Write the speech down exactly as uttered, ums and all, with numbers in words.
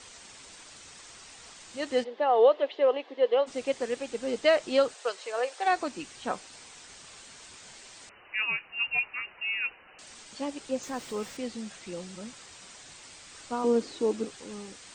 Meu Deus, então a outra que esteve ali com o dele, não sei o que, de repente, até, e ele, pronto, chega lá e encarar contigo. Tchau. Já vi que esse ator fez um filme que fala sobre um,